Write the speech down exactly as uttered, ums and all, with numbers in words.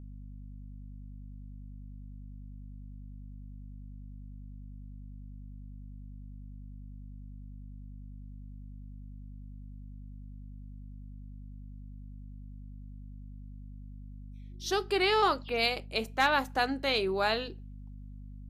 Yo creo que está bastante igual